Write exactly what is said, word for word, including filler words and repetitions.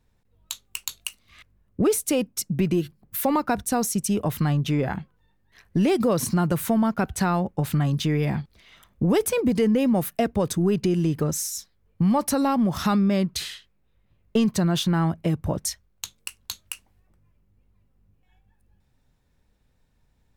Which state be the former capital city of Nigeria? Lagos na the former capital of Nigeria. Wetin be the name of airport wey dey Lagos? Murtala Muhammed International Airport.